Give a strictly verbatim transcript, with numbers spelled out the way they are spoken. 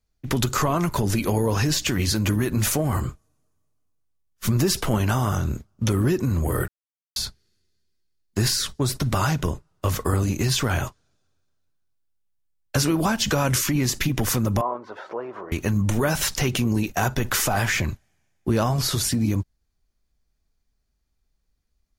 people to chronicle the oral histories into written form. From this point on, the written word, this was the Bible of early Israel. As we watch God free his people from the bonds of slavery in breathtakingly epic fashion, we also see the